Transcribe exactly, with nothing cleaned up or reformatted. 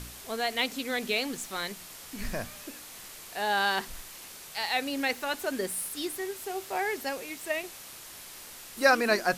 Well, that nineteen-run game was fun. uh, I mean, my thoughts on the season so far, is that what you're saying? Yeah, I mean, I, I